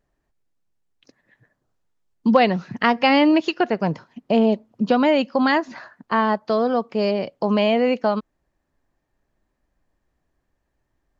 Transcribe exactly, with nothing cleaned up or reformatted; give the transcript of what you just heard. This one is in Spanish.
Bueno, acá en México te cuento, eh, yo me dedico más a todo lo que, o me he dedicado